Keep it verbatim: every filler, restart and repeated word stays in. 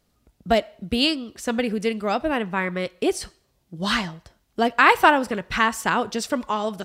But being somebody who didn't grow up in that environment, it's wild. Like I thought I was going to pass out just from all of the